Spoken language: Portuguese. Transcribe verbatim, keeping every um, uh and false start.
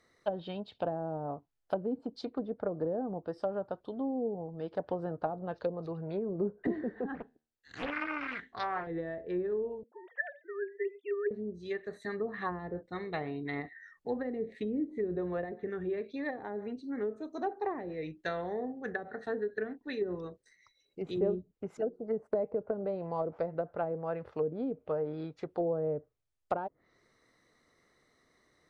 A gente pra fazer esse tipo de programa, o pessoal já tá tudo meio que aposentado na cama dormindo. Olha, eu hoje em dia tá sendo raro também, né. O benefício de eu morar aqui no Rio é que a vinte minutos eu tô da praia, então dá pra fazer tranquilo. E se eu E e se eu te disser que eu também moro perto da praia, moro em Floripa e, tipo, eh, praia